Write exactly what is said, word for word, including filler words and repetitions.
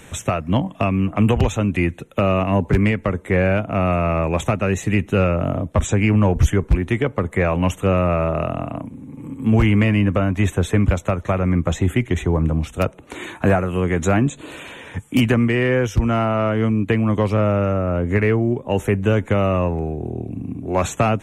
Estat, no? En, en doble sentit. Eh, el primer perquè eh, l'Estat ha decidit eh, perseguir una opció política, perquè el nostre moviment independentista sempre ha estat clarament pacífic, i així ho hem demostrat al llarg de tots aquests anys. I també és una, jo entenc una cosa greu, el fet de que l'Estat